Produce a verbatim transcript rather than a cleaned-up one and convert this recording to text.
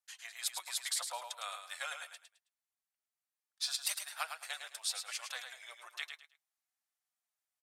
He, he, spoke, he speaks about uh, the helmet. He says, take the helmet to salvation, what are you protected?